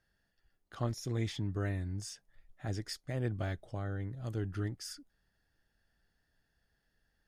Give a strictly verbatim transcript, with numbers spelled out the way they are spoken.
Constellation Brands has expanded by acquiring other drinks.